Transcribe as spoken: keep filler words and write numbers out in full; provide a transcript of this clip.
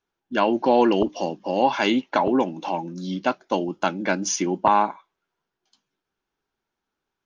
有個老婆婆喺九龍塘義德道等緊小巴